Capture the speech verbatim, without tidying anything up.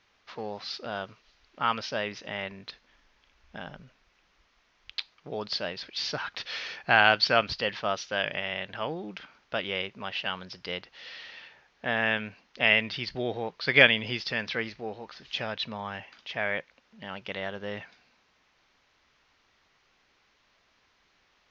for um, armor saves and um, ward saves, which sucked. Uh, so I'm steadfast though and hold. But yeah, my shamans are dead. Um, and his warhawks, again in his turn three, his warhawks have charged my chariot. Now I get out of there.